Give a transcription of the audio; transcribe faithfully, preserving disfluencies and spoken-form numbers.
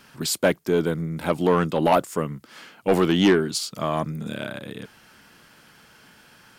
respected and have learned a lot from over the years. Um, uh,